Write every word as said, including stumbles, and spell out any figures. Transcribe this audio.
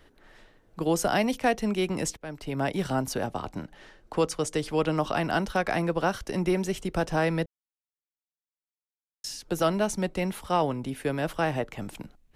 Große Einigkeit hingegen ist beim Thema Iran zu erwarten. Kurzfristig wurde noch ein Antrag eingebracht, in dem sich die Partei mit besonders mit den Frauen, die für mehr Freiheit kämpfen.